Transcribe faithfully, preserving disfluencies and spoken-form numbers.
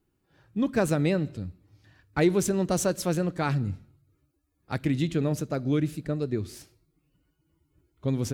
No casamento, aí você não está satisfazendo carne. Acredite ou não, você está glorificando a Deus. Quando você